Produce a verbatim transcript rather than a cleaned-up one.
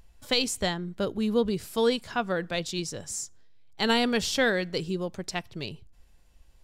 face them, but we will be fully covered by Jesus, and I am assured that he will protect me.